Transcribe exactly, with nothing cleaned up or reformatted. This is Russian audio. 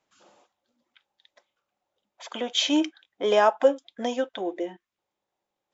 включи ляпы на ютубе